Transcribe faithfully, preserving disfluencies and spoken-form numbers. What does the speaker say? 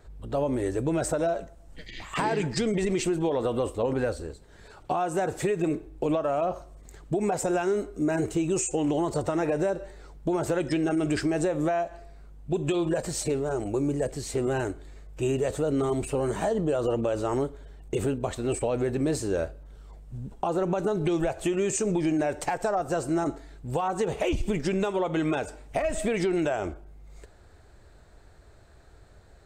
Davam edəcək. Bu məsələ hər gün bizim işimiz bu olacaq dostlar, onu bilirsiniz. Azər Freedom olaraq bu məsələnin məntiqi sonluğuna çatana qədər bu məsələ gündəmdən düşməyəcək və bu dövləti sevən, bu milləti sevən, qeyrət və namus olan hər bir Azərbaycanı efir başladığında sual verdim mən sizə. Azərbaycan dövlətçiliyi üçün bu günlər Tərtər hadisəsindən vacib heç bir gündəm ola bilməz. Heç bir gündəm.